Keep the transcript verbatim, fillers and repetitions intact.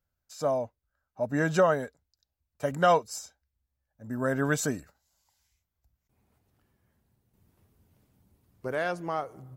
So, hope you enjoy it. Take notes and be ready to receive. But as my